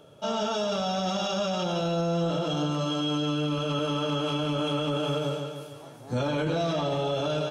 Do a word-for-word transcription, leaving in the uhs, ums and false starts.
खड़ा